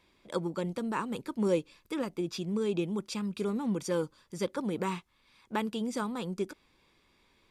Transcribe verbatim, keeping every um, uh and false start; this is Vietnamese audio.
Ở vùng gần tâm bão mạnh cấp mười, tức là từ chín mươi đến một trăm ki lô mét một giờ, giật cấp mười ba. Bán kính gió mạnh từ cấp